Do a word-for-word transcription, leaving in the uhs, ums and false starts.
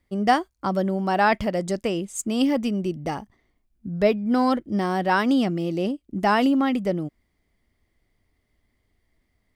ಇಂದ ಅವನು ಮರಾಠರ ಜೊತೆ ಸ್ನೇಹದಿಂದಿದ್ದ ಬೆಡ್ನೋರ್ ನ ರಾಣಿಯ ಮೇಲೆ ದಾಳಿ ಮಾಡಿದನು.